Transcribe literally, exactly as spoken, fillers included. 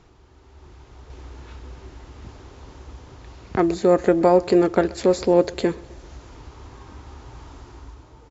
обзор рыбалки на кольцо с лодки